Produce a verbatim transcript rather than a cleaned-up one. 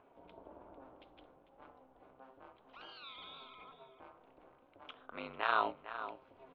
I mean, now, now,